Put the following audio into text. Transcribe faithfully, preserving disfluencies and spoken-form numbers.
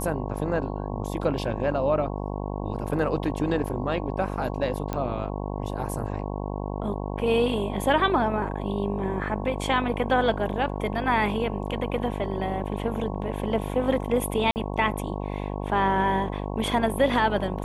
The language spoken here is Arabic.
احسن طفينا الموسيقى اللي شغاله ورا وطفينا الاوتو تيون اللي في المايك بتاعها هتلاقي صوتها مش احسن حاجه. اوكي الصراحه ما ما يعني ما حبيتش اعمل كده ولا جربت ان انا هي كده كده في ال في الفيفورت في الفيفورت ليست يعني بتاعتي، فمش هنزلها ابدا.